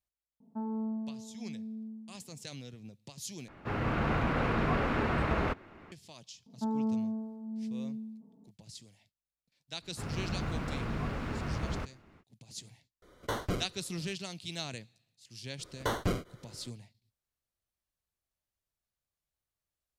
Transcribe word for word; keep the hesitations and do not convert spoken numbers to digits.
Pasiune. Asta înseamnă râvnă. Pasiune. Ce faci? Ascultă-mă. Fă cu pasiune. Dacă slujești la copii, slujește cu pasiune. Dacă slujești la închinare, slujește cu pasiune.